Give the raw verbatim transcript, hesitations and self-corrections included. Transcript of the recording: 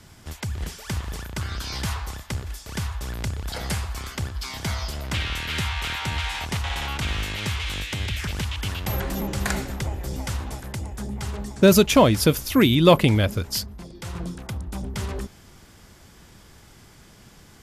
There's a choice of three locking methods.